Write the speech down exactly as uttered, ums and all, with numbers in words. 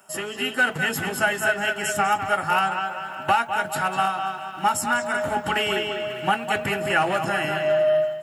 शिव जी कर वेशभूषा ऐसा है कि सांप कर हार, बाघ कर छाला, मसना कर खोपड़ी मन के पिन आवत है।